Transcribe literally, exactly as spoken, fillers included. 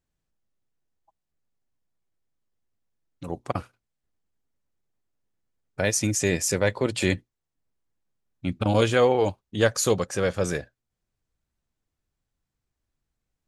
Opa, vai sim, você vai curtir. Então hoje é o yakisoba que você vai fazer.